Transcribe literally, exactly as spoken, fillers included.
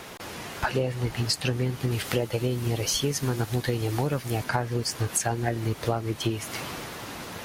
Полезными инструментами в преодолении расизма на внутреннем уровне оказываются национальные планы действий.